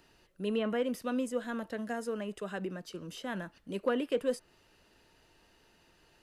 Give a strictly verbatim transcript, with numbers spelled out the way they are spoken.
Mimi ambaye ni msimamizi wa haya matangazo naitwa Habi Machilu Mshana. Nikualike tu